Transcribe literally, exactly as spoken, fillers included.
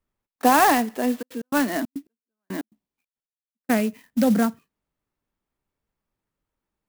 Tak, tak, zdecydowanie. Okej, dobra.